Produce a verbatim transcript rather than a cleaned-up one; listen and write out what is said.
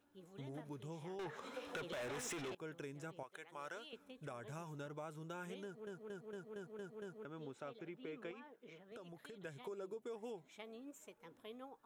मूं ॿुधो हो त पेरिस जी लोकल ट्रेन जा पॉकेट मार ॾाढा हुनरबाज़ हूंदा आहिनि। में मुसाफ़िरी पे कई त मूंखे दहको लॻो पियो हो।